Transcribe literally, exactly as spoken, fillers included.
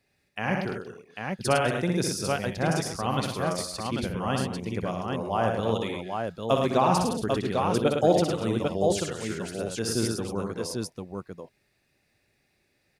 accurately. accurately. So I, I think this is a fantastic promise for us to keep in mind when we think about the reliability of the Gospels, particularly, but ultimately the whole Scriptures. This is the work. This is the work of the